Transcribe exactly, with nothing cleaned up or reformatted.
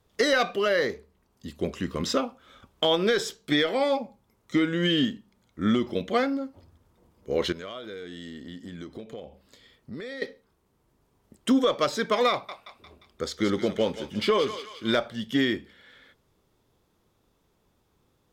Et après, il conclut comme ça, en espérant que lui le comprenne. Bon, en général, il, il, il le comprend. Mais tout va passer par là. Parce que le comprendre, c'est une chose. L'appliquer,